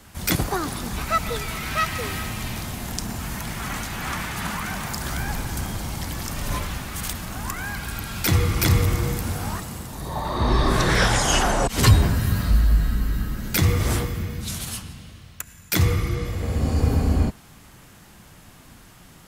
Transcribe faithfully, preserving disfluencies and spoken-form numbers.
Happy, happy.